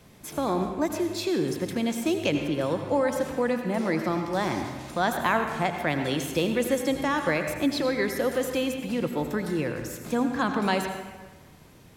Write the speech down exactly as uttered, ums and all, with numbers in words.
This foam lets you choose between a sink and feel or a supportive memory foam blend. Plus, our pet-friendly, stain-resistant fabrics ensure your sofa stays beautiful for years. Don't compromise